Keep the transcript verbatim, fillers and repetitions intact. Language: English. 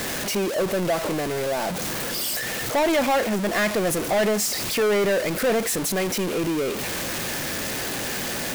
T Open Documentary Lab. Claudia Hart has been active as an artist, curator, and critic since nineteen eighty-eight.